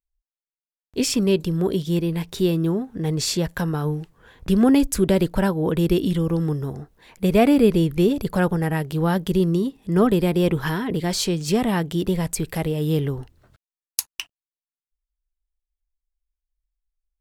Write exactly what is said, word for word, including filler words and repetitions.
Ici nĩ ndimũ igĩrĩ na kĩenyũ na nĩ cia Kamau. Ndimũ nĩ itunda rĩkoragwo rĩrĩ irũrũ mũno. Rĩrĩa rĩrĩ rĩthĩ rĩkoragwo na rangi wa ngirini, no rĩrĩa rĩeruha rĩgacenjia rangi rĩgatuĩka rĩa yellow.